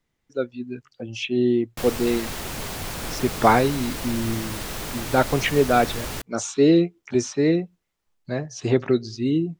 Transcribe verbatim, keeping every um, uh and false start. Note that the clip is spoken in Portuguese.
da vida, a gente poder ser pai e e dar continuidade, né, nascer, crescer, né, se reproduzir